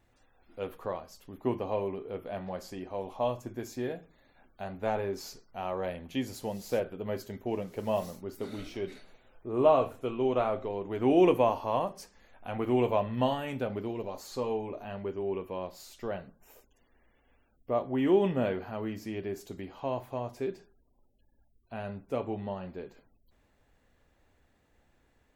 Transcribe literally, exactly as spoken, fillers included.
of Christ. We've called the whole of M Y C Wholehearted this year, and that is our aim. Jesus once said that the most important commandment was that we should love the Lord our God with all of our heart, and with all of our mind, and with all of our soul, and with all of our strength. But we all know how easy it is to be half-hearted and double-minded.